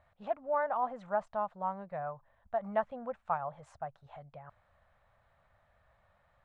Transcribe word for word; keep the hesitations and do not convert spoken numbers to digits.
He had worn all his rust off long ago, but nothing would file his spiky head down.